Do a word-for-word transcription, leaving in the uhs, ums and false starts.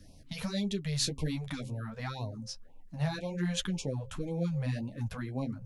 He claimed to be supreme governor of the islands, and had under his control twenty-one men and three women.